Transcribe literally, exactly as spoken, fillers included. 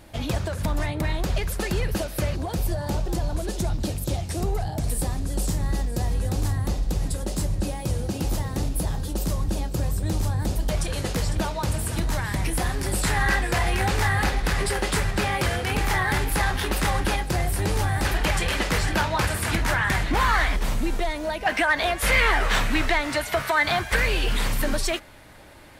And hit the phone, ring, ring, it's for you. So say what's up and tell them when the drum kicks get corrupt. Cause I'm just trying to rattle your mind. Enjoy the trip, yeah, you'll be fine. Time keeps going, can't press rewind. Forget your inhibitions, I want to see you grind. Cause I'm just trying to rattle your mind. Enjoy the trip, yeah, you'll be fine. Time keeps going, can't press rewind. Forget your inhibitions, I want to see you grind. One, we bang like a gun, and two, we bang just for fun, and three, cymbal shake.